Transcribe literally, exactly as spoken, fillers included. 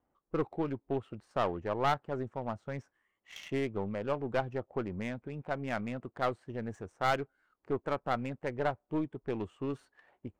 Procure o posto de saúde. É lá que as informações chegam, o melhor lugar de acolhimento e encaminhamento caso seja necessário, porque o tratamento é gratuito pelo SUS e